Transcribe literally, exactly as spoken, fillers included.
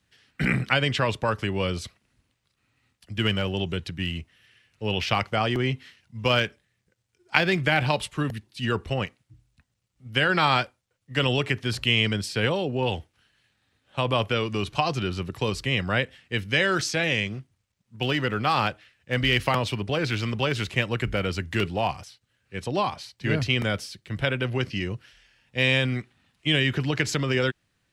I think Charles Barkley was doing that a little bit to be a little shock value-y, but I think that helps prove to your point. They're not going to look at this game and say, oh, well, how about the, those positives of a close game, right? If they're saying, believe it or not, N B A Finals for the Blazers, and the Blazers can't look at that as a good loss. It's a loss to yeah. a team that's competitive with you. And, you know, you could look at some of the other